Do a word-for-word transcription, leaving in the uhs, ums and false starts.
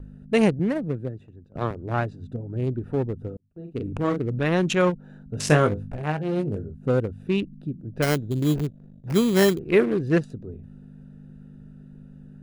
They had never ventured into Aunt Liza's domain before, but the placating bark of the banjo, the sound of patting, and the thud of feet keeping time to the music drew them irresistibly.